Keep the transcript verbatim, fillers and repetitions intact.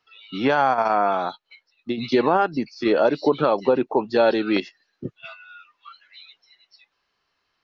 Yaaa ni njye banditse ariko ntabwo ariko byari biri.